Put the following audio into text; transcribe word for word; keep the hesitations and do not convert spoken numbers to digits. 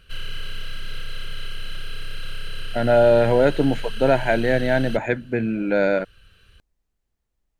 انا هواياتي المفضله حاليا يعني بحب ال-